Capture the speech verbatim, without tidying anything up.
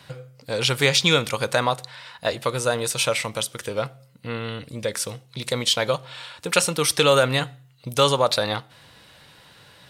że wyjaśniłem trochę temat i pokazałem nieco szerszą perspektywę indeksu glikemicznego. Tymczasem to już tyle ode mnie. Do zobaczenia.